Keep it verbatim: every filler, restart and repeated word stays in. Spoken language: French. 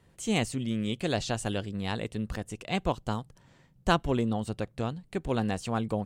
tient à souligner que la chasse à l'orignal est une pratique importante tant pour les non-autochtones que pour la nation algonquine.